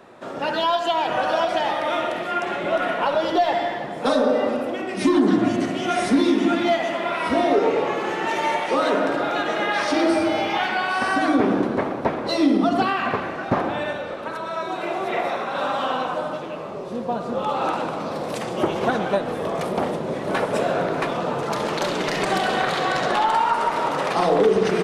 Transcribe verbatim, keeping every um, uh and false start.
好，位置。